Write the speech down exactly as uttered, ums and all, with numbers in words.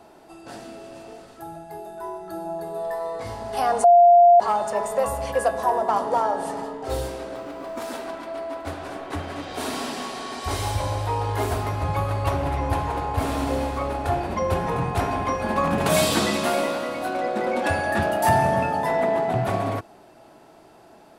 Hands on politics. This is a poem about love.